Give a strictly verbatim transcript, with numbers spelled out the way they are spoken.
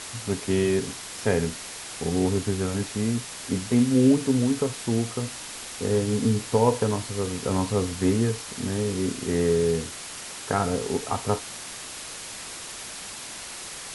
Porque, sério, o refrigerante ele tem muito, muito açúcar, é, entope as nossas, as nossas veias, né? E, é, cara, o- atrapalha